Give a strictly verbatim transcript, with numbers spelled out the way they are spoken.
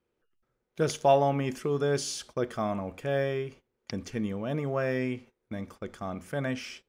Just follow me through this, click on OK, continue anyway, and then click on finish.